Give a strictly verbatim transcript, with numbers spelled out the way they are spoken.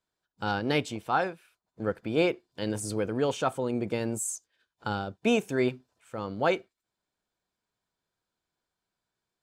Uh, knight g five, rook b eight, and this is where the real shuffling begins. Uh, b three from white.